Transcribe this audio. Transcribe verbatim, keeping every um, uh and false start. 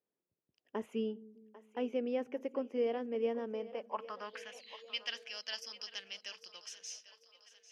Así, hay semillas que se consideran medianamente ortodoxas, mientras que otras son totalmente ortodoxas.